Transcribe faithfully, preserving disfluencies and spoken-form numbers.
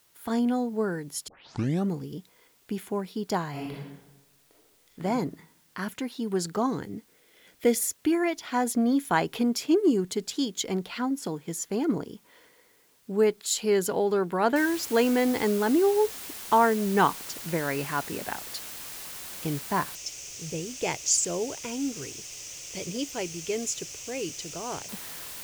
final words to Romilly before he died. Then, after he was gone, the Spirit has Nephi continue to teach and counsel his family, which his older brothers, Laman and Lemuel, are not very happy about. In fact, they get so angry that Nephi begins to pray to God.